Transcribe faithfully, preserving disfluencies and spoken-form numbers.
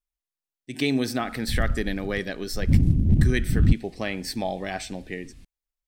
the game was not constructed in a way that was like good for people playing small rational periods.